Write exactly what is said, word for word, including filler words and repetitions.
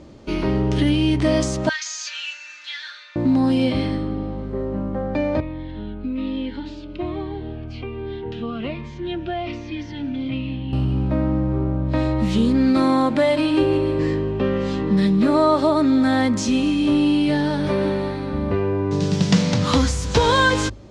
Прийде спасіння моє, мій Господь, Творець небес і землі. Він оберіг, на нього надія.